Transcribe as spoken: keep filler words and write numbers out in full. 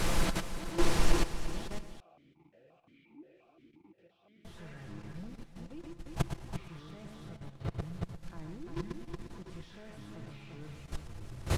Путешествие.